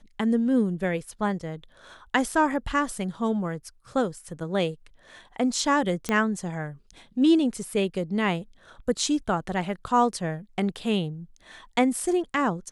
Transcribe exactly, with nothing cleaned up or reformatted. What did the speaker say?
and the moon very splendid, I saw her passing homewards close to the lake, and shouted down to her, meaning to say good night, but she thought that I had called her, and came, and sitting out